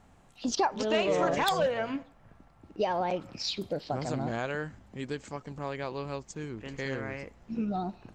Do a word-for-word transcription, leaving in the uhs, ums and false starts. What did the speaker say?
He's got really Thanks for telling him. Yeah, like super fucking. Doesn't matter. He they fucking probably got low health too. Who cares? Right? No.